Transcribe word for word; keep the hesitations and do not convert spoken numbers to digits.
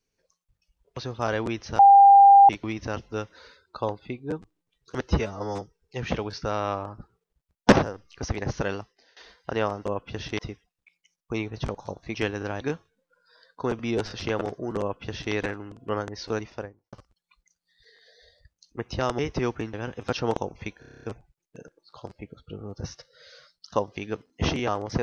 Possiamo fare wizard, wizard config, mettiamo e uscire questa questa finestrella. Andiamo avanti a piacere, quindi facciamo config G L drag, come BIOS scegliamo uno a piacere, non ha nessuna differenza. Mettiamo et open e facciamo config config, test config e scegliamo se